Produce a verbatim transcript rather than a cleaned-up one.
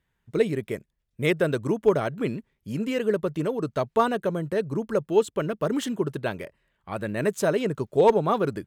இருக்கேன். நேத்து அந்த குரூப்போட அட்மின் இந்தியர்கள பத்தின ஒரு தப்பான கமெண்ட்ட குரூப்ல போஸ்ட் பண்ண பர்மிஷன் கொடுத்துட்டாங்க. அத நனைச்சாலே எனக்கு கோவமா வருது.